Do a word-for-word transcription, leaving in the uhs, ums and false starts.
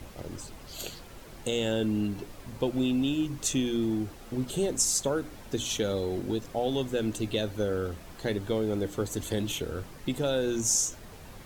And but we need to we can't start the show with all of them together kind of going on their first adventure, because